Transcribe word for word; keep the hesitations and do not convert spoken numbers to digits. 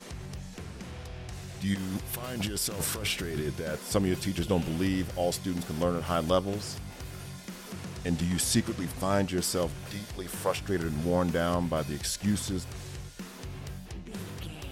Do you find yourself frustrated that some of your teachers don't believe all students can learn at high levels? And do you secretly find yourself deeply frustrated and worn down by the excuses